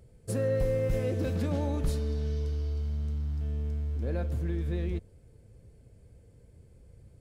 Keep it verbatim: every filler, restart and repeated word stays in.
C'est de doute, mais la plus véritable.